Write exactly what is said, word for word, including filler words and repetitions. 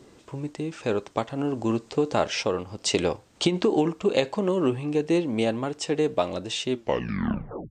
ভূমিতে ফেরত পাঠানোর গুরুত্ব তার স্মরণ হচ্ছিল। কিন্তু উল্টো এখনও রোহিঙ্গাদের মিয়ানমার ছেড়ে বাংলাদেশে পালিয়ে